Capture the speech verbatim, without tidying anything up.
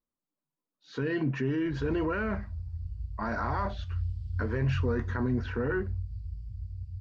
Seen Jeeves anywhere? I asked, eventually coming through.